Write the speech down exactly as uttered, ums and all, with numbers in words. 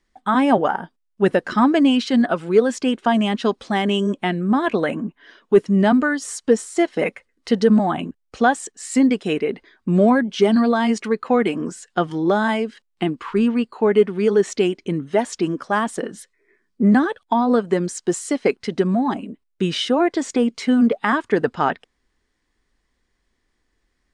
Iowa, with a combination of real estate financial planning and modeling with numbers specific to Des Moines, plus syndicated, more generalized recordings of live and pre-recorded real estate investing classes, not all of them specific to Des Moines. Be sure to stay tuned after the podcast.